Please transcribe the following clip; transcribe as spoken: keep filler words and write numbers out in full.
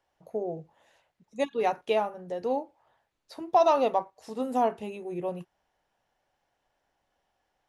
고 무게도 얕게 하는데도 손바닥에 막 굳은 살 배기고 이러니